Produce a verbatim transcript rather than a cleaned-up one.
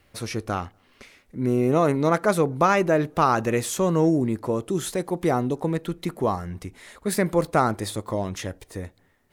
società. No, non a caso Baida il padre, sono unico, tu stai copiando come tutti quanti. Questo è importante, sto concept.